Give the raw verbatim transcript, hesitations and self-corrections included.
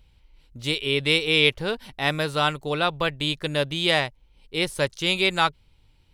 जे एह्दे हेठ अमेज़ान कोला बड्डी इक नदी ऐ, एह् सच्चें गै नाक...